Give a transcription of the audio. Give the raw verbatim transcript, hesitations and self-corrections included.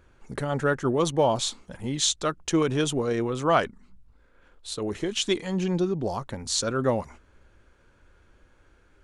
The contractor was boss, and he stuck to it his way was right. So we hitched the engine to the block and set her going.